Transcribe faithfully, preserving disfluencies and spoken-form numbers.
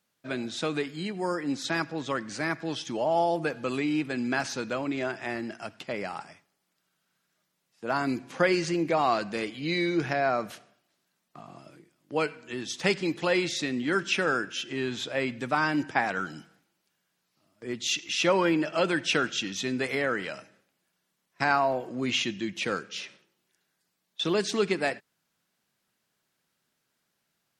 So that ye were in samples or examples to all that believe in Macedonia and Achaia. That I'm praising God that you have, uh, what is taking place in your church is a divine pattern. It's showing other churches in the area how we should do church. So let's look at that.